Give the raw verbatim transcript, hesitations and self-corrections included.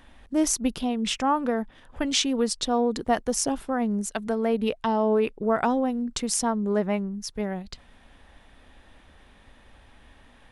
This became stronger when she was told that the sufferings of the Lady Aoi were owing to some living spirit.